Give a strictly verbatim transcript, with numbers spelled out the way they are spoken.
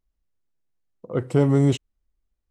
Okay, bin ich.